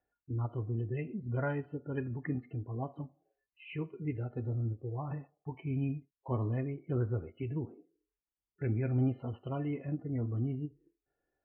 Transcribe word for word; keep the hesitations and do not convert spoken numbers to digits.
Натовп людей збирається перед Букінгемським палацом, щоб віддати данину поваги покійній королеві Єлизаветі другій. Прем'єр-міністр Австралії Ентоні Альбанізі